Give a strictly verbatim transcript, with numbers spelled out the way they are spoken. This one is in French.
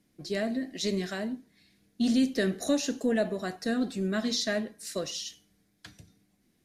mondiale générale, il est un proche collaborateur du maréchal Foch.